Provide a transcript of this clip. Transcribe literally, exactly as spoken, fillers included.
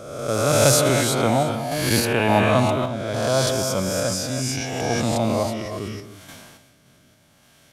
Parce que justement, j'expérimente un peu, parce que ça me fascine, je suis trop content de voir ce que je peux.